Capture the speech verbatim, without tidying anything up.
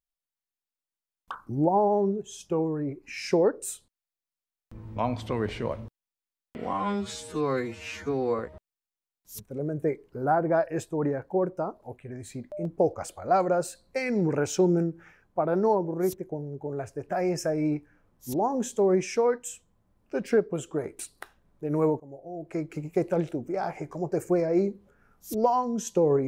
Long story short. Long story short. Long story short. Literalmente, larga historia corta, o quiere decir en pocas palabras, en un resumen, para no aburrirte con, con los detalles ahí. Long story short, the trip was great. De nuevo, como, oh, ¿qué, qué, qué tal tu viaje? ¿Cómo te fue ahí? Long story